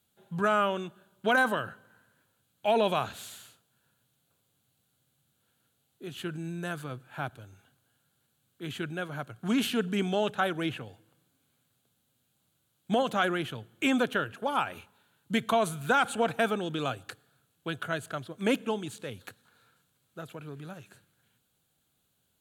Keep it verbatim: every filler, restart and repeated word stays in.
brown, whatever, all of us. It should never happen. It should never happen. We should be multiracial. Multiracial in the church. Why? Because that's what heaven will be like when Christ comes. Make no mistake. That's what it will be like.